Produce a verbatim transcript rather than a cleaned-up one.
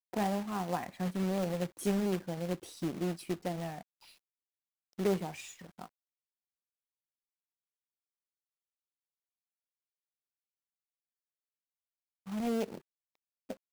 不然的话晚上就没有那个精力和那个体力去在那儿六小时了。然后那